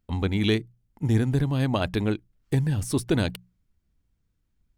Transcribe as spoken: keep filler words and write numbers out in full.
കമ്പനിയിലെ നിരന്തരമായ മാറ്റങ്ങൾ എന്നെ അസ്വസ്ഥനാക്കി.